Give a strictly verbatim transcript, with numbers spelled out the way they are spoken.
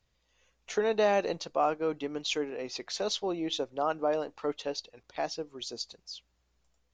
Trinidad and Tobago demonstrated a successful use of non-violent protest and passive resistance.